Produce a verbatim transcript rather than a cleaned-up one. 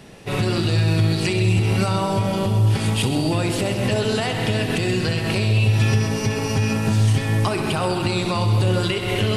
Losing long, so I sent a letter to the king. I told him of the little